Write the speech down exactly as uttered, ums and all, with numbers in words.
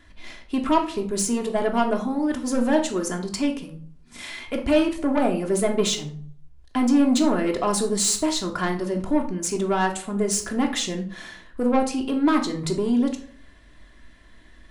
He promptly perceived that upon the whole it was a virtuous undertaking. It paved the way of his ambition, and he enjoyed also the special kind of importance he derived from this connection with what he imagined to be lit-